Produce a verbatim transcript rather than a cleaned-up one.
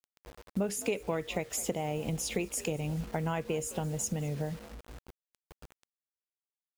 Most skateboard tricks today in street skating are now based on this maneuver.